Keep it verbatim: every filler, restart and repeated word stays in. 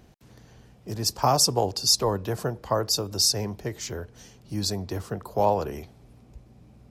It is possible to store different parts of the same picture using different quality.